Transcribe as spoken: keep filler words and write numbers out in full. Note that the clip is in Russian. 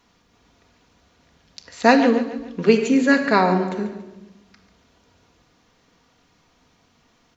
салют выйти из аккаунта